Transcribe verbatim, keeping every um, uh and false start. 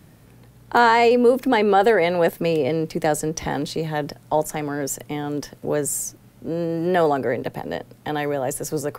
I moved my mother in with me in two thousand ten. She had Alzheimer's and was no longer independent, and I realized this was the